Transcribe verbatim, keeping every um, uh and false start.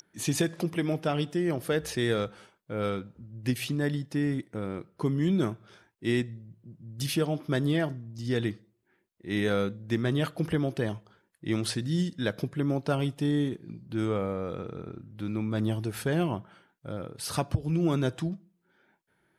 C'est cette complémentarité, en fait, c'est euh, euh, des finalités euh, communes et différentes manières d'y aller, et euh, des manières complémentaires. Et on s'est dit, la complémentarité de, euh, de nos manières de faire euh, sera pour nous un atout,